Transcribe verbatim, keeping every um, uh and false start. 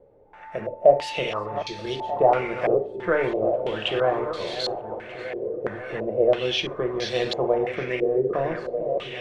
And exhale as you reach down without straining towards your ankles. Inhale as you bring your hands away from the ankles.